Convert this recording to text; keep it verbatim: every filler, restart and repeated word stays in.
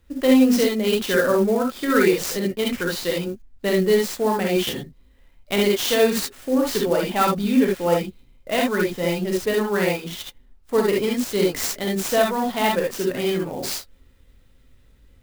things in nature are more curious and interesting than this formation, and it shows forcibly how beautifully everything has been arranged for the instincts and several habits of animals.